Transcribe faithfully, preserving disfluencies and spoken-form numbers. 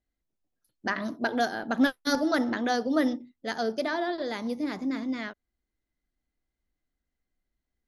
bạn bạn đời bạn đời của mình bạn đời của mình là ừ cái đó đó là làm như thế nào thế nào thế nào